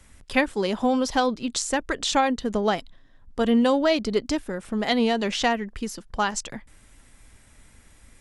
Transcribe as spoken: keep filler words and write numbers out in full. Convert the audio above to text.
Carefully, Holmes held each separate shard to the light, but in no way did it differ from any other shattered piece of plaster.